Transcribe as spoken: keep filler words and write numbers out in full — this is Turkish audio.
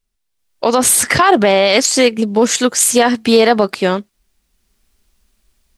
O da sıkar be. Sürekli boşluk siyah bir yere bakıyorsun.